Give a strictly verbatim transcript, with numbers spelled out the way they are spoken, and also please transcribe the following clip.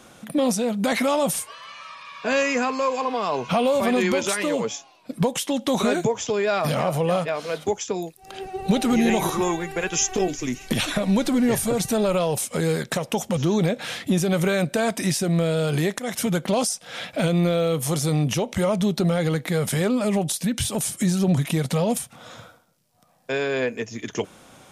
Dag Ralf. Hey, hallo allemaal. Hallo vanuit Bokstel. Zijn, jongens. Bokstel toch, vanuit hè? Bokstel, ja. Ja, ja, voilà. ja, ja vanuit Bokstel. Moeten we nu nog... Gevlogen. Ik ben net een strontvlieg. Ja, moeten we nu nog voorstellen, Ralf. Uh, ik ga het toch maar doen, hè. In zijn vrije tijd is hem uh, leerkracht voor de klas. En uh, voor zijn job ja, doet hem eigenlijk uh, veel rond strips. Of is het omgekeerd, Ralf? Uh, het, het klopt.